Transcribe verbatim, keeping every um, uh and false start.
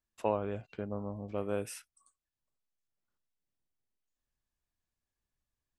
falar, é, querendo ou não, a verdade é essa.